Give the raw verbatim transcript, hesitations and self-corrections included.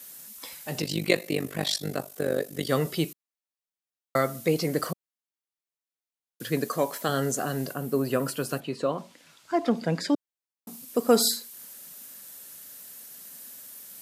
And did you get the impression that the, the young people are baiting the Cork between the Cork fans and, and those youngsters that you saw? I don't think so, because